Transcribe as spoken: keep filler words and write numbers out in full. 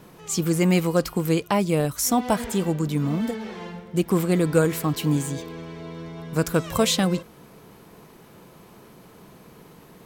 Si vous aimez vous retrouver ailleurs sans partir au bout du monde, découvrez le golfe en Tunisie. Votre prochain week-end